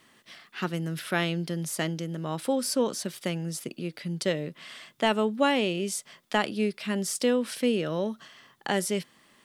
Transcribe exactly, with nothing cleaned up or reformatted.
having them framed and sending them off, all sorts of things that you can do. There are ways that you can still feel as if